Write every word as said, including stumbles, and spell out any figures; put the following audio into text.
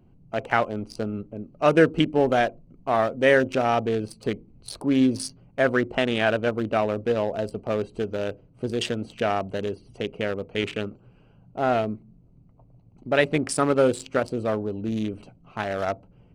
accountants and, and other people that are their job is to squeeze every penny out of every dollar bill, as opposed to the physician's job that is to take care of a patient. Um, but I think some of those stresses are relieved higher up.